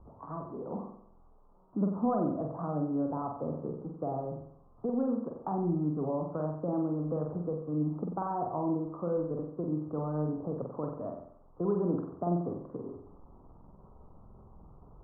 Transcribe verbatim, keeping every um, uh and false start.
at you. The point of telling you about this is to say, it was unusual for a family of their position to buy all new clothes at a city store and take a portrait. It was an expensive treat.